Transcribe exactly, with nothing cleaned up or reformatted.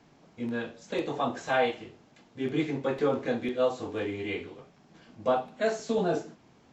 In a state of anxiety, the breathing pattern can be also very irregular. But as soon as